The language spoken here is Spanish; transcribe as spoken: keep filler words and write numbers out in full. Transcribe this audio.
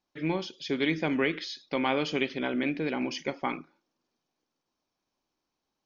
En los ritmos se utilizan breaks tomados originalmente de la música funk.